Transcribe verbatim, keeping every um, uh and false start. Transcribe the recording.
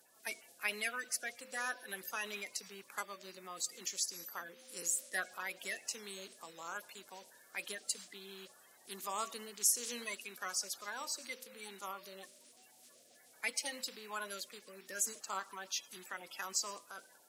I, I never expected that, and I'm finding it to be probably the most interesting part, is that I get to meet a lot of people. I get to be involved in the decision-making process, but I also get to be involved in it. I tend to be one of those people who doesn't talk much in front of council. Uh,